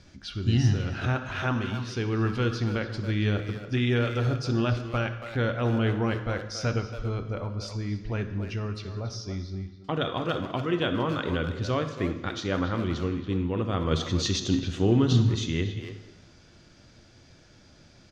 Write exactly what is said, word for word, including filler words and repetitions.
with his yeah. uh, ha- hammy. So we're reverting back to the uh, the the, uh, the Hudson left back, uh, Elmo right back setup uh, that obviously played the majority of last season. I don't, I don't, I really don't mind that, you know, because I think actually Al Mohamed has been one of our most consistent performers mm-hmm. this year.